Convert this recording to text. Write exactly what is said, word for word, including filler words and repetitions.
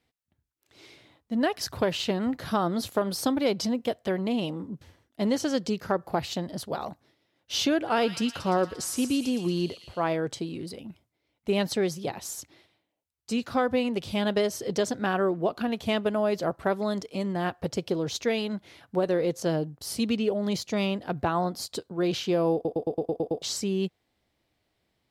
The next question comes from somebody I didn't get their name, and this is a decarb question as well. Should I decarb C B D weed prior to using? The answer is yes. Decarbing the cannabis, it doesn't matter what kind of cannabinoids are prevalent in that particular strain, whether it's a C B D only strain, a balanced ratio C.